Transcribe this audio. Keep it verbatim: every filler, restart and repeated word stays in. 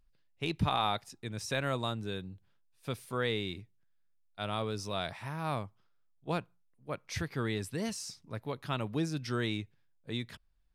He parked in the center of London for free. And I was like, how, what, what trickery is this? Like, what kind of wizardry are you